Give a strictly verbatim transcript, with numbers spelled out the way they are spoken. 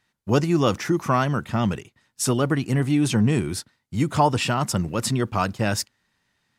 Whether you love true crime or comedy, celebrity interviews or news, you call the shots on what's in your podcast.